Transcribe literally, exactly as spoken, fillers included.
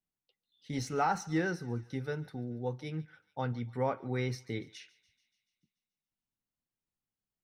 His last years were given to working on the Broadway stage.